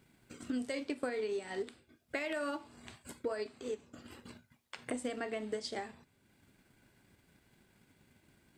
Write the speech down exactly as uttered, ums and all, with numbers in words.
thirty-four real. Pero, worth it. Kasi maganda siya.